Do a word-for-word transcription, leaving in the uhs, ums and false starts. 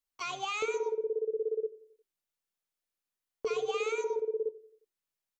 Sayang. Sayang.